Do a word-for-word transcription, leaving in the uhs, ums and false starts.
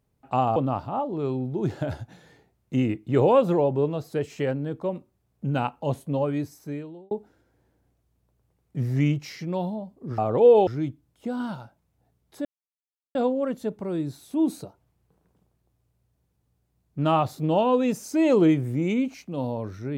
А на Галилуя, і його зроблено священником на основі силу вічного жару життя. Це говориться про Ісуса. На основі сили вічного життя.